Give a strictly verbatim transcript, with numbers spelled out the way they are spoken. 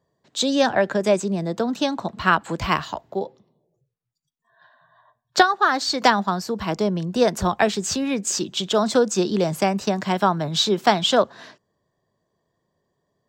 直言儿科在今年的冬天恐怕不太好过。彰化市蛋黄酥排队名店从二十七日起至中秋节一连三天开放门市贩售，